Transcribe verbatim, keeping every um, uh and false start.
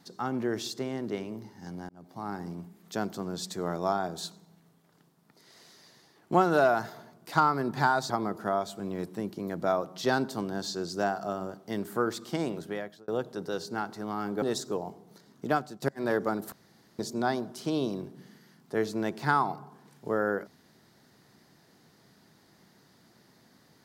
understanding and then applying gentleness to our lives. One of the common passages I come across when you're thinking about gentleness is that uh, in First Kings. We actually looked at this not too long ago in school. You don't have to turn there, but in First Kings nineteen, there's an account where